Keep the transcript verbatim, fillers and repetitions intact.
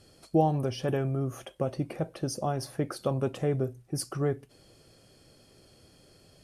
Swarm the shadow moved, but he kept his eyes fixed on the table, his grip